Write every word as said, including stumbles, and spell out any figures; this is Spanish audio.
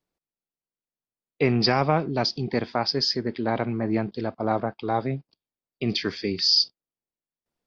En Java las interfaces se declaran mediante la palabra clave "interface".